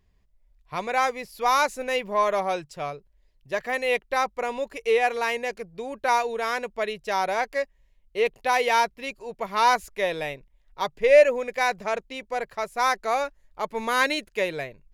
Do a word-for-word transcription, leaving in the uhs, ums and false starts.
हमरा विश्वास नहि भऽ रहल छल जखन एकटा प्रमुख एयरलाइनक दूटा उड़ान परिचारक एकटा यात्रीक उपहास कयलनि आ फेर हुनका धरती पर खसा कऽ अपमानित कयलनि।